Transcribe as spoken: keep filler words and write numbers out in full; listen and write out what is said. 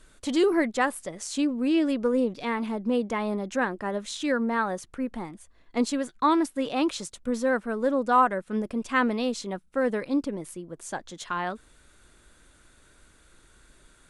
To do her justice, she really believed Anne had made Diana drunk out of sheer malice prepense, and she was honestly anxious to preserve her little daughter from the contamination of further intimacy with such a child.